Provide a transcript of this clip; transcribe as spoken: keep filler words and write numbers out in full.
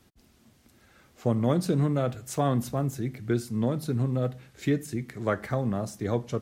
Von neunzehnhundertzweiundzwanzig bis neunzehnhundertvierzig war Kaunas die Hauptstadt